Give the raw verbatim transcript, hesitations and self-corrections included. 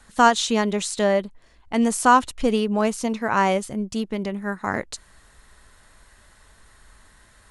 thought she understood, and the soft pity moistened her eyes and deepened in her heart.